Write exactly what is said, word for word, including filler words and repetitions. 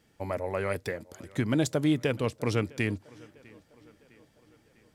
numerolla jo eteenpäin. kymmenestä viiteentoista prosenttiin